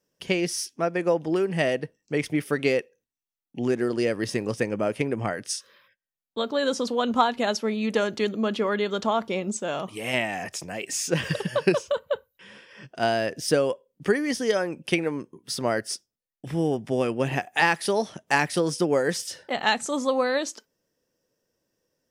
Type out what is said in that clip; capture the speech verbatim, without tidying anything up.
case my big old balloon head makes me forget literally every single thing about Kingdom Hearts. Luckily, this was one podcast where you don't do the majority of the talking, so... Yeah, it's nice. uh, so, previously on Kingdom Hearts, oh boy, what ha- Axel? Axel's the worst. Yeah, Axel's the worst.